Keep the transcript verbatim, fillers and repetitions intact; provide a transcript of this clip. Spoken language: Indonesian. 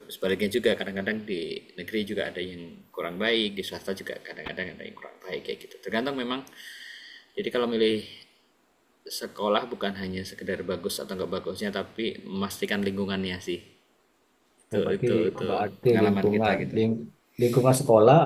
sebaliknya juga kadang-kadang di negeri juga ada yang kurang baik, di swasta juga kadang-kadang ada yang kurang baik kayak gitu. Tergantung memang. Jadi kalau milih sekolah bukan hanya sekedar bagus atau enggak bagusnya, tapi memastikan lingkungannya sih. Itu itu, itu pengalaman kita gitu. Ling, lingkungan sekolah